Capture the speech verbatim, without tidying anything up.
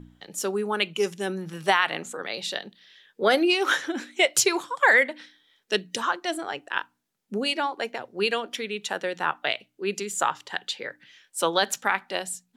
And so we want to give them that information. When you hit too hard, the dog doesn't like that. We don't like that. We don't treat each other that way. We do soft touch here. So let's practice.